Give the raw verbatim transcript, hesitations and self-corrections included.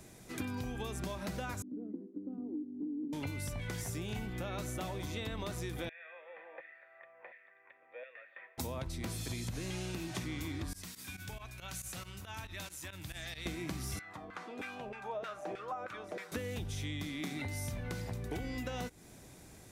Luvas mordaças, cintas, algemas e véus, chicotes, tridentes, botas, sandálias e anéis, línguas e lábios e dentes, bundas